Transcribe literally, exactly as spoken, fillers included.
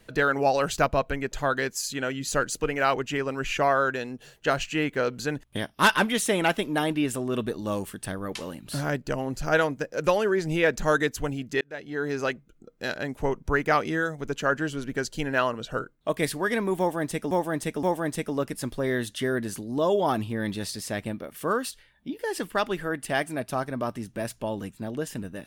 Darren Waller step up and get targets. You know, you start splitting it out with Jalen Richard and Josh Jacobs. And yeah, I, I'm just saying, I think ninety is a little bit low for Tyrell Williams. I don't. I don't. Th- the only reason he had targets when he did that year, his like, end quote, breakout year with the Chargers, was because Keenan Allen was hurt. Okay, so we're gonna move over and take a over and take a over and take a look at some players Jared is low on here in just a second. But first, you guys have probably heard Tags and I talking about these best ball leagues. Now listen to this.